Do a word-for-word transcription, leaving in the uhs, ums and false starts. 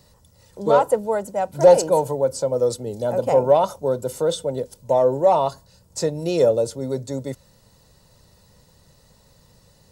Lots well, of words about praise. Let's go over what some of those mean. Now, okay. the Baruch word, the first one, you, Baruch, to kneel, as we would do before.